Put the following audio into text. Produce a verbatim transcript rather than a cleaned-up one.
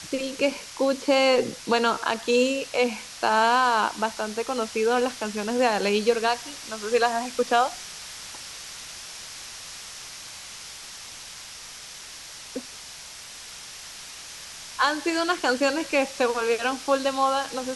Sí, que escuche, bueno, aquí está bastante conocido las canciones de Ale Yorgaki, no sé si las has escuchado. Han sido unas canciones que se volvieron full de moda, no sé